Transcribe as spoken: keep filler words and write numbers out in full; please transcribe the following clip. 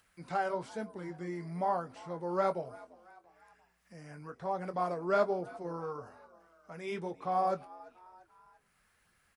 entitled simply The Marks of a Rebel. And we're talking about a rebel for an evil cause.